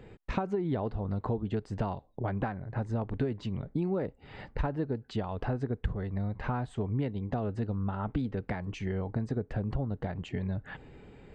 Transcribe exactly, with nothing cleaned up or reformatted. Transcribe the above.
他这一摇头呢 Kobe 就知道完蛋了，他知道不对劲了，因为他这个脚他这个腿呢，他所面临到的这个麻痹的感觉、哦、跟这个疼痛的感觉呢，